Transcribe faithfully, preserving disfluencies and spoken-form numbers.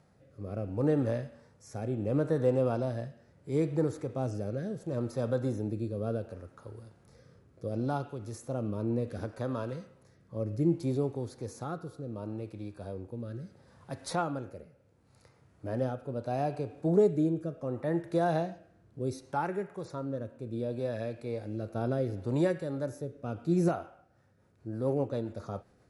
हमारा मुनिम है, सारी नेमतें देने वाला है, एक दिन उसके पास जाना है, उसने हमसे अबदी ज़िंदगी का वादा कर रखा हुआ है। तो अल्लाह को जिस तरह मानने का हक़ है माने, और जिन चीज़ों को उसके साथ उसने मानने के लिए कहा है उनको माने, अच्छा अमल करें। मैंने आपको बताया कि पूरे दीन का कंटेंट क्या है, वो इस टारगेट को सामने रख के दिया गया है कि अल्लाह ताला इस दुनिया के अंदर से पाकीज़ा लोगों का इंतखाब